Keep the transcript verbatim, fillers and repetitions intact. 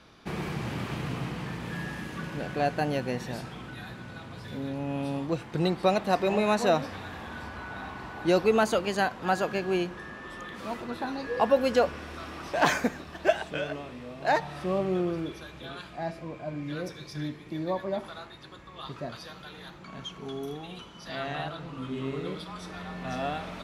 Nggak kelihatan ya guys ya. Hmm, wih bening banget H P-mu Mas ya. Ya kuwi masuk ke masuk ke kuwi. Apa kesane iki? Apa kuwi, Cuk? Solo ya. Eh? Solo S O L Y T apa ya? Tidak. S O L Y H